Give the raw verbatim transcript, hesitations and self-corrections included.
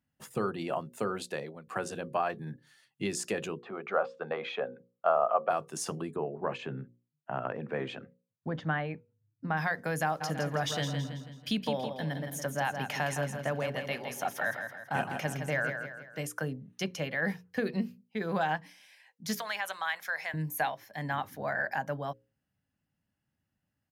thirty on Thursday, when President Biden is scheduled to address the nation uh, about this illegal Russian uh, invasion. Which my my heart goes out to the Russian people in the midst of that because of the way that they will suffer, uh, because of their basically dictator, Putin, who uh, just only has a mind for himself and not for uh, the well.